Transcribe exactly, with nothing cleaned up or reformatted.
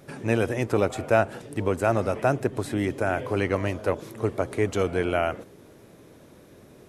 Nella, entro la città di Bolzano dà tante possibilità a collegamento col parcheggio della